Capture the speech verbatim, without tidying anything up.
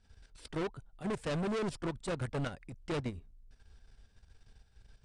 Stroke आणि फॅमिलियल स्ट्रोकच्या घटना इत्यादी.